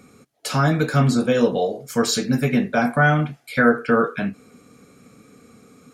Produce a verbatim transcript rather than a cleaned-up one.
Time becomes available for significant background, character, and